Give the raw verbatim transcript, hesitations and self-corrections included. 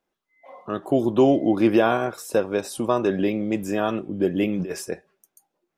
Un cours d'eau ou rivière servait souvent de ligne médiane ou de ligne d'essai.